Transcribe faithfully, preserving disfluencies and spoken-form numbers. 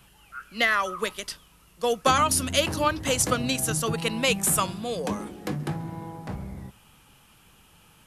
Now, Wicket, go borrow some acorn paste from Nisa so we can make some more.